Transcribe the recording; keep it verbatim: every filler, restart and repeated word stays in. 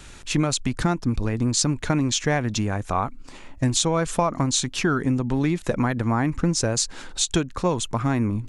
She must be contemplating some cunning strategy, I thought, and so I fought on secure in the belief that my divine princess stood close behind me.